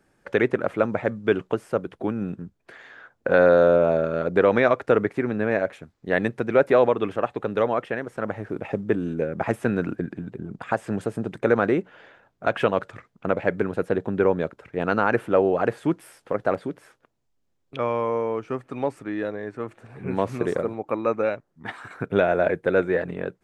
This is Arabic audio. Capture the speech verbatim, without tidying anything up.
اكترية الافلام بحب القصة بتكون آه، درامية اكتر بكتير من ان هي اكشن. يعني انت دلوقتي اه برضو اللي شرحته كان دراما واكشن يعني، بس انا بحب بحب ال... بحس ان ال... ال- ال- حاسس المسلسل اللي انت بتتكلم عليه اكشن اكتر. انا بحب المسلسل يكون درامي اكتر. يعني انا عارف، لو عارف سوتس، اتفرجت على سوتس اه شفت المصري، يعني شفت المصري النسخة اه. المقلدة يعني. لا لا انت لازم يعني